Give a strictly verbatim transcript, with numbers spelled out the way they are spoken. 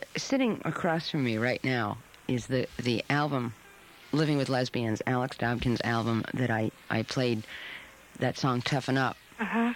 Sitting across from me right now is the, the album, Living with Lesbians, Alex Dobkin's album that I, I played, that song, Toughen Up. Uh-huh.